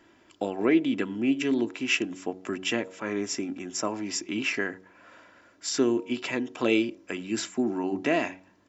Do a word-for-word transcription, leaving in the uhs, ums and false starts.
already the major location for project financing in Southeast Asia, so it can play a useful role there